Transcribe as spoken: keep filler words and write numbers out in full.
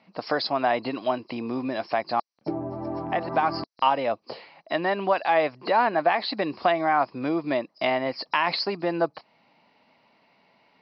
the first one that I didn't want the movement effect on. I have to bounce audio. And then what I've done, I've actually been playing around with movement, and it's actually been the